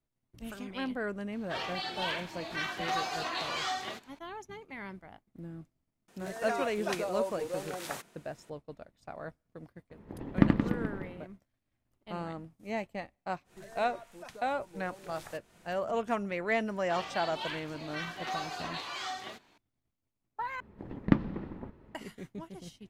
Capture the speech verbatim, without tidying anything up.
I can't me. remember the name of that book, but it was like my favorite book. I thought it was Nightmare on Brett. No. no that's what I usually get locally, because it's like the best local dark sour from Crooked. I mean, brewery. But, anyway. Um, yeah, I can't. Uh, oh, oh, no, lost it. It'll, it'll come to me. Randomly, I'll shout out the name in the, the song. What is she